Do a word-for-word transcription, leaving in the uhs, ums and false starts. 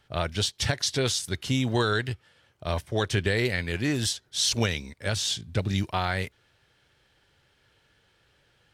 Uh, just text us the key word uh, for today, and it is swing, S W I